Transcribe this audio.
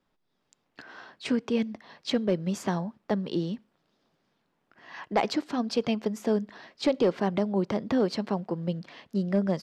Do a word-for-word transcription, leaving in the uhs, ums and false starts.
Chu Tiên, chương bảy mươi sáu, tâm ý. Đại trúc phong trên Thanh Vân Sơn, Trương Tiểu Phàm đang ngồi thẫn thờ trong phòng của mình, nhìn ngơ ngẩn